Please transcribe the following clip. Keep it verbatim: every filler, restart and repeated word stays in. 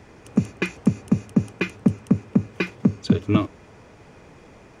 So it's not